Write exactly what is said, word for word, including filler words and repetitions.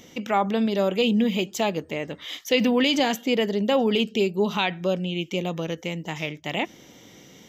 ಈ ಪ್ರಾಬ್ಲಮ್ ಇರೋರಿಗೆ ಇನ್ನೂ ಹೆಚ್ಚಾಗುತ್ತೆ ಅದು. ಸೊ ಇದು ಹುಳಿ ಜಾಸ್ತಿ ಇರೋದ್ರಿಂದ ಹುಳಿ ತೇಗು, ಹಾರ್ಟ್ ಬರ್ನ್ ಈ ರೀತಿ ಎಲ್ಲ ಬರುತ್ತೆ ಅಂತ ಹೇಳ್ತಾರೆ.